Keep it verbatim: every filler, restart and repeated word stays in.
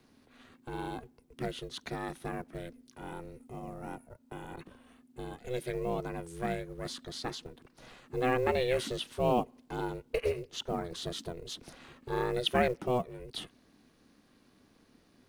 uh, patient's care therapy, um, or uh, uh, uh, anything more than a vague risk assessment. And there are many uses for um, scoring systems, and it's very important